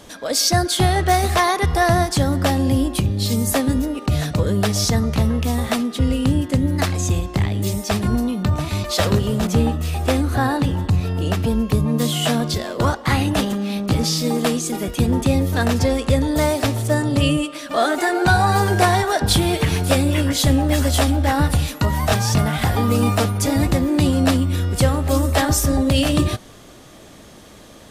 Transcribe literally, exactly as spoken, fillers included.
我想去北海道的酒馆里去吃三文鱼，我也想看看韩剧里的那些大眼睛美女。收音机电话里一遍遍地说着我爱你，电视里现在天天放着眼泪和分离。我的梦带我去电影神秘的城堡，我发现了哈利波特的秘密，我就不告诉你。